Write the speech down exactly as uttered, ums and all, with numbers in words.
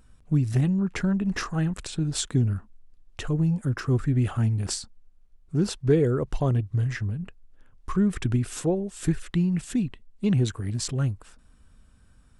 We then returned in triumph to the schooner, towing our trophy behind us. This bear, upon admeasurement, proved to be full fifteen feet in his greatest length.